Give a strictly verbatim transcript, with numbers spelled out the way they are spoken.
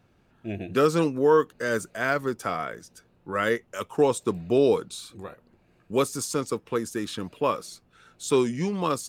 mm-hmm. doesn't work as advertised, right, across the boards, right? What's the sense of PlayStation Plus? So you must